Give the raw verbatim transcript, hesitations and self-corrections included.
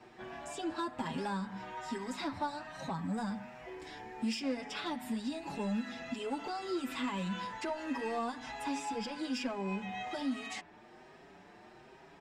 杏花白了，油菜花黄了，于是姹紫嫣红，流光溢彩，中国才写着一首关于